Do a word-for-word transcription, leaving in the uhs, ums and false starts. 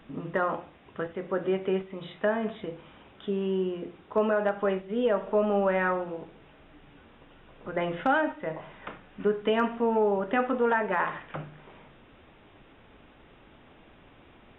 Então, você poder ter esse instante que, como é o da poesia, ou como é o, o da infância, do tempo, o tempo do lagarto.